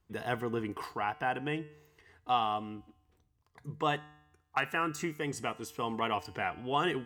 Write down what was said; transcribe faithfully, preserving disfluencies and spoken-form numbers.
the ever-living crap out of me. Um, but I found two things about this film right off the bat. One, it